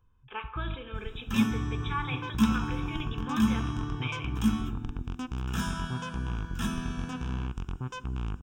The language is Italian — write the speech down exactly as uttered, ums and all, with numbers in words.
raccolto in un recipiente speciale sotto una pressione di molte atmosfere.